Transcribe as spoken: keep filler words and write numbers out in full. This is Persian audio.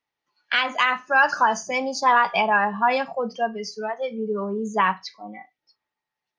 از افراد خواسته می‌شود ارائه‌های خود را به صورت ویدئویی ضبط کنند.